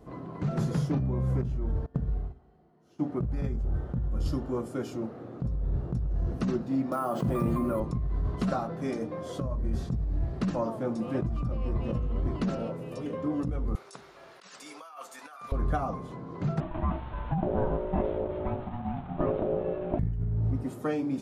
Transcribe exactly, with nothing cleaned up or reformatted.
This is super official, super big, but super official. If you're a D Miles fan, you know, stop here, Saugus, Hall of Family Vintage, come get that, come pick that up. Oh yeah, do remember, D Miles did not go to college. We can frame these